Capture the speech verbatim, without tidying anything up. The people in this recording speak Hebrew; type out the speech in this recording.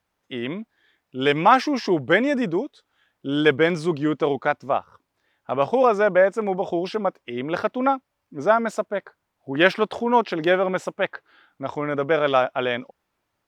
מתאים למשהו שהוא בין ידידות לבין זוגיות ארוכת טווח. הבחור הזה בעצם הוא בחור שמתאים לחתונה, וזה המספק. הוא יש לו תכונות של גבר מספק, אנחנו נדבר עליהן.